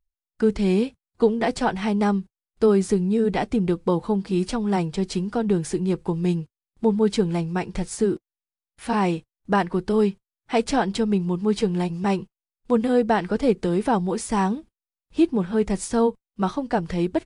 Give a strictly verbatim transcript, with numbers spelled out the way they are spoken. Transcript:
Cứ thế, cũng đã trọn hai năm, tôi dường như đã tìm được bầu không khí trong lành cho chính con đường sự nghiệp của mình, một môi trường lành mạnh thật sự. Phải, bạn của tôi, hãy chọn cho mình một môi trường lành mạnh, một nơi bạn có thể tới vào mỗi sáng, hít một hơi thật sâu mà không cảm thấy bất